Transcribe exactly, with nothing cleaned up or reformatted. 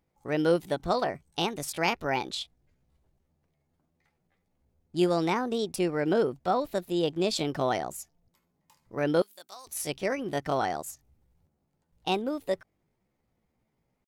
Remove the puller and the strap wrench. You will now need to remove both of the ignition coils. Remove the bolts securing the coils, and move the